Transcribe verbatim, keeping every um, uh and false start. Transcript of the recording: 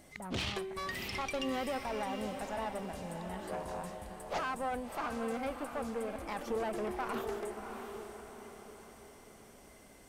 ดำมากพอเป็นเนื้อเดียวกันแล้วนี่ก็จะได้เป็นแบบนี้นะคะทาบนฝ่ามือให้ทุกคนดูแอบคิดอะไรกันหรือเปล่า